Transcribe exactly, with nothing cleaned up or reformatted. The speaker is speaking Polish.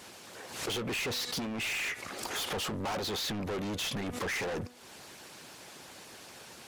żeby się z kimś w sposób bardzo symboliczny i pośredni